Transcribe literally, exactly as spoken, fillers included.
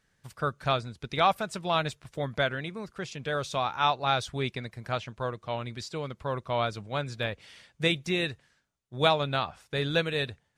of Kirk Cousins, but the offensive line has performed better. And even with Christian Darrisaw out last week in the concussion protocol, and he was still in the protocol as of Wednesday, they did well enough. They limited